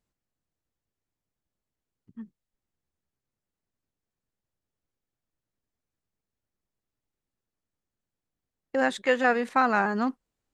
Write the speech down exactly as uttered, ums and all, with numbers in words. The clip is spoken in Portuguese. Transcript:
Eu acho que eu já ouvi falar. Não